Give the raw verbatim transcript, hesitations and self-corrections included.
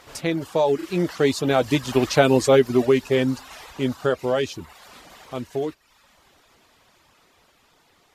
tenfold increase on our digital channels over the weekend in preparation. Unfortunately,